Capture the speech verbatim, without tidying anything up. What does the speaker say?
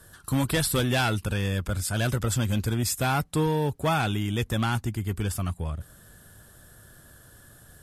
Come ho chiesto agli altre, per, alle altre persone che ho intervistato, quali le tematiche che più le stanno a cuore?